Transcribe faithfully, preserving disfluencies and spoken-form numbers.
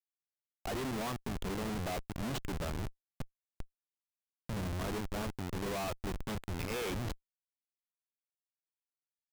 I didn't want them to learn about the Easter Bunny. I didn't want them to go out with hunting eggs.